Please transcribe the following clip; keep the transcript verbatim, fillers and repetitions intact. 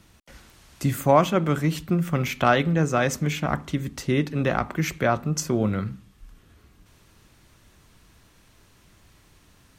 Die Forscher berichten von steigender seismischer Aktivität in der abgesperrten Zone.